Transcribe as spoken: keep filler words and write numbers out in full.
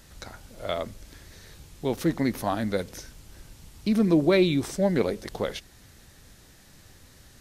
uh, we'll frequently find that even the way you formulate the question